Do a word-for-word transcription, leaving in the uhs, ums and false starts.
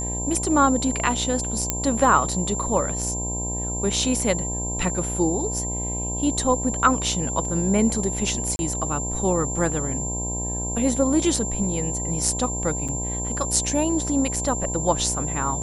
Mister Marmaduke Ashurst was devout and decorous. Where she said, "Pack of fools," he talked with unction of the mental deficiencies of our poorer brethren. But his religious opinions and his stockbroking had got strangely mixed up at the wash somehow.